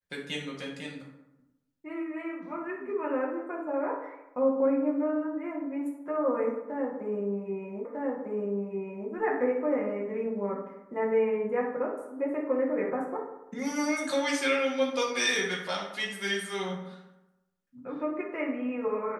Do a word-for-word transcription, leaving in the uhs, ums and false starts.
Te entiendo, te entiendo. Sí, sí, ¿vos sabés qué más me pasaba? O por ejemplo, no sé si has visto esta de, esta de, es una película de DreamWorks, la de Jack Frost, ¿ves el conejo de Pascua? Mm, ¿cómo hicieron un montón de, de fanfics de eso? ¿Por qué te digo?